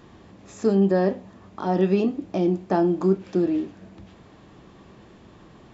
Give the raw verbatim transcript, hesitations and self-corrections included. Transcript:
Sundar, Arvind and Tanguturi.